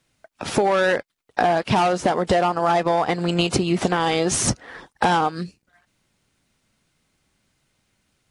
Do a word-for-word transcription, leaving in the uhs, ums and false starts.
for uh, cows that were dead on arrival, and we need to euthanize um,